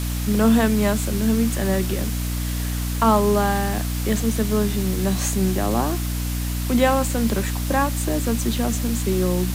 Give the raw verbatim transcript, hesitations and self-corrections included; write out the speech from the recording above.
mnohem, měla jsem mnohem víc energie. Ale já jsem se vyloženě nasnídala, udělala jsem trošku práce, zacvičila jsem si jogu,